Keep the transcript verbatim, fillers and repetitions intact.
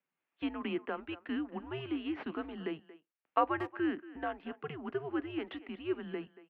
என்னுடைய தம்பிக்கு உண்மையிலேயே சுகமில்லை. அவனுக்கு நான் எப்படி உதவுவது என்று தெரியவில்லை.